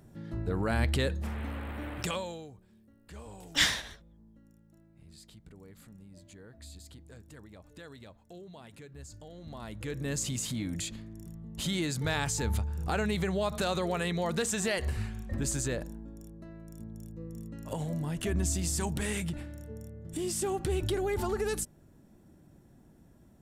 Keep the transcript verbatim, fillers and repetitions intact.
The racket. Go! Go! Hey, just keep it away from these jerks. Just keep... Uh, there we go. There we go. Oh my goodness. Oh my goodness. He's huge. He is massive. I don't even want the other one anymore. This is it. This is it. Oh my goodness. He's so big. He's so big. Get away from... Look at that...